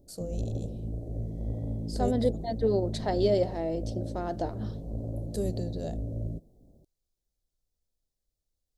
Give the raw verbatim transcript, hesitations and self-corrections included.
所以他们这边就产业也还挺发达。对对对。